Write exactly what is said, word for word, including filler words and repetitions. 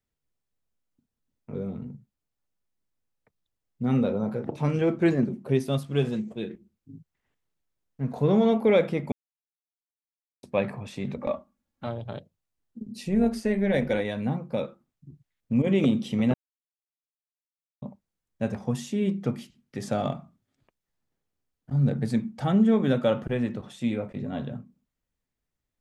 うん。なんだろう、なんか誕生日プレゼント、クリスマスプレゼントで、子供の頃は結構スパイク欲しいとか、はいはい。中学生ぐらいから、いや、なんか無理に決めない。だって欲しい時ってさ、なんだ、別に誕生日だからプレゼント欲しいわけじゃないじゃん。